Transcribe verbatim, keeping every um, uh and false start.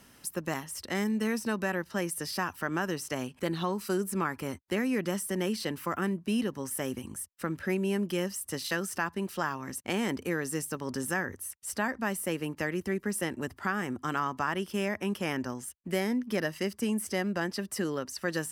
It's the best, and there's no better place to shop for Mother's Day than Whole Foods Market. They're your destination for unbeatable savings, from premium gifts to show-stopping flowers and irresistible desserts. Start by saving thirty-three percent with Prime on all body care and candles. Then get a fifteen-stem bunch of tulips for just